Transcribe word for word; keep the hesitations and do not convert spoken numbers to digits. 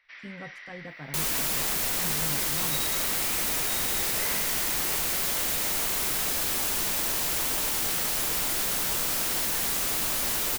見学隊だからみたいな感じなのかな。